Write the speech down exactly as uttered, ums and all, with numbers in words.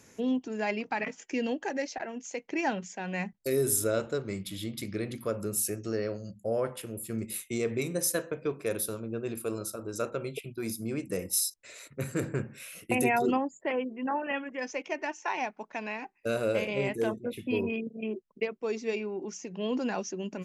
juntos ali, parece que nunca deixaram de ser criança, né? Exatamente. Gente Grande com a Dan Sandler é um ótimo filme. E é bem dessa época que eu quero. Se eu não me engano, ele foi lançado exatamente em dois mil e dez. E tem É, eu tudo. não sei, não lembro de, eu sei que é dessa época, né? Aham, É, mas é tanto tipo. que depois veio o segundo, né? O segundo